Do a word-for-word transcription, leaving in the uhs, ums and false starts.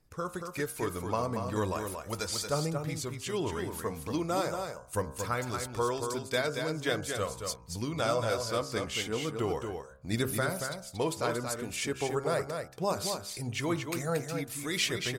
Perfect, Perfect gift for the mom in your life, life with a with stunning, stunning piece of jewelry, jewelry from Blue Nile. Nile. From, from timeless, timeless pearls, pearls to dazzling, dazzling gemstones, gemstones, Blue Nile, Blue Nile has something, something she'll adore. adore. Need it fast? Need it fast? Most, Most items, items can ship overnight. overnight. Plus, Plus enjoy, enjoy guaranteed, guaranteed free shipping